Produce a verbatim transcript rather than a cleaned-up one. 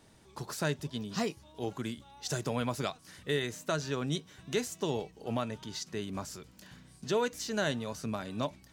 国際的にお送りしたいと思いますが、はいえー、スタジオにゲストをお招きしています。上越市内にお住まいの